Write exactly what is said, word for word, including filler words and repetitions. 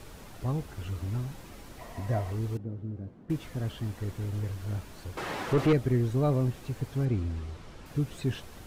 Палка, журнал. Да, вы его должны распечь хорошенько, этого мерзавца. Вот я привезла вам стихотворение. Тут все